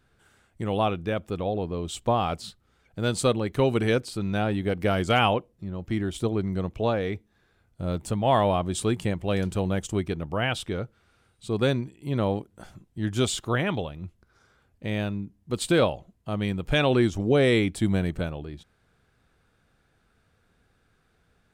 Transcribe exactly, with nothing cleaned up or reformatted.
you know, a lot of depth at all of those spots. And then suddenly COVID hits, and now you got guys out. You know, Peter still isn't going to play uh, tomorrow, obviously. Can't play until next week at Nebraska. So then, you know, you're just scrambling. And but still, I mean, the penalties, way too many penalties.